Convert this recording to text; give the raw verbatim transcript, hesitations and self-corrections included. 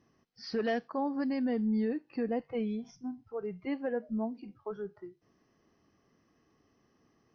Cela convenait même mieux que l'athéisme pour les développements qu'il projetait.